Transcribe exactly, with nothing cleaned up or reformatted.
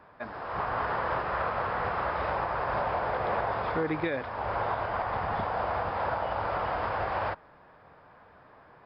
Pretty good.